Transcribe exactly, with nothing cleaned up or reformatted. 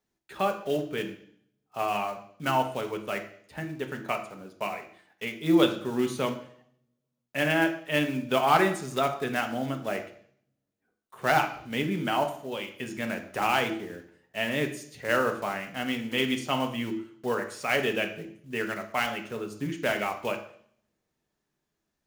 cut open uh, Malfoy with like ten different cuts on his body. It, it was gruesome. And at, and the audience is left in that moment like, crap, maybe Malfoy is going to die here. And it's terrifying. I mean, maybe some of you were excited that they, they're going to finally kill this douchebag off, but